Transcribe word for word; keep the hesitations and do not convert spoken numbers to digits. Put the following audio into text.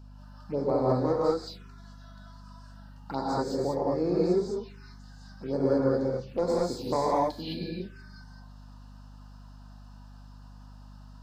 mobile networks, access point names, remember to press the star key